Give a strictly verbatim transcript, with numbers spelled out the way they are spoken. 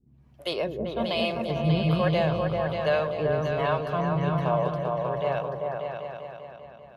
The official name is Cordell, though it is now commonly called Cordell.